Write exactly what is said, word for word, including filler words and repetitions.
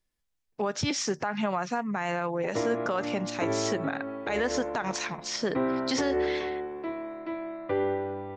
我即使当天晚上买了，我也是隔天才吃嘛，买的是当场吃，就是